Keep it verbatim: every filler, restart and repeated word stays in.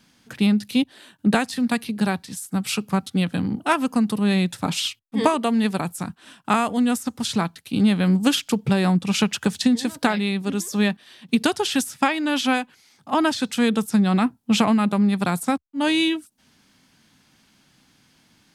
klientki, dać im taki gratis, na przykład, nie wiem, a wykonturuję jej twarz, hmm. bo do mnie wraca, a uniosę pośladki, nie wiem, wyszczuplę ją troszeczkę, wcięcie w talię jej wyrysuję. I to też jest fajne, że ona się czuje doceniona, że ona do mnie wraca. No i